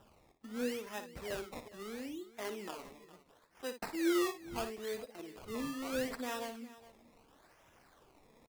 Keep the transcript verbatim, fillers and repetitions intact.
You have graced me and mine for two hundred and three years, madam.